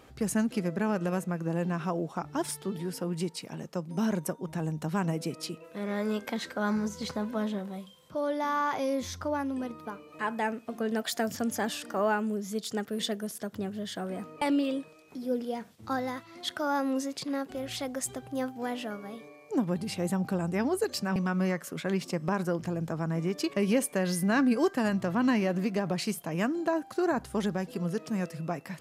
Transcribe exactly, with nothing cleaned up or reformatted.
Piosenki wybrała dla was Magdalena Hałucha, a w studiu są dzieci, ale to bardzo utalentowane dzieci. Weronika, Szkoła Muzyczna w Błażowej. Pola, y, szkoła numer dwa. Adam, Ogólnokształcąca Szkoła Muzyczna pierwszego stopnia w Rzeszowie. Emil, Julia, Ola, Szkoła Muzyczna pierwszego stopnia w Błażowej. No bo dzisiaj Zamkolandia Muzyczna. I mamy, jak słyszeliście, bardzo utalentowane dzieci. Jest też z nami utalentowana Jadwiga basista Janda, która tworzy bajki muzyczne i o tych bajkach